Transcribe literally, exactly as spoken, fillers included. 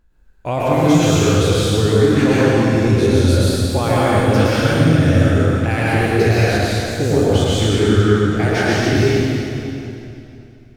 Offering services where we help you business find and accurate tasks for secure activity.